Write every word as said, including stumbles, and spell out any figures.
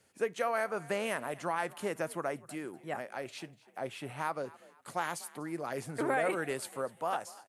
He's like, Joe, I have a van. I drive kids. That's what I do. Yeah. I, I should I should have a class three license or whatever right. it is for a bus.